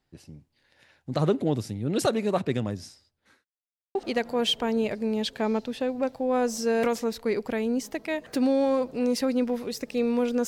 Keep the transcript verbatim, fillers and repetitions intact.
Assim, não tava dando conta, assim. Eu não sabia que eu tava pegando mais. І також пані Агнєшка Матуша-Юбакова з Вроцлавської україністики. Тому сьогодні був ось такий, можна